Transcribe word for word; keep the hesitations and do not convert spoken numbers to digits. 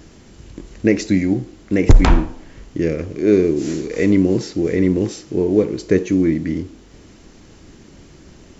next to you next to you ya uh animals were animals wha~ what statue will it be